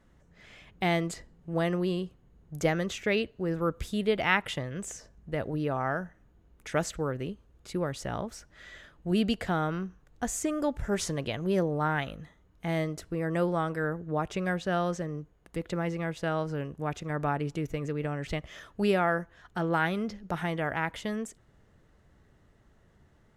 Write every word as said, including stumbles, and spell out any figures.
And when we demonstrate with repeated actions that we are trustworthy to ourselves, we become a single person again. We align, and we are no longer watching ourselves and victimizing ourselves and watching our bodies do things that we don't understand. We are aligned behind our actions.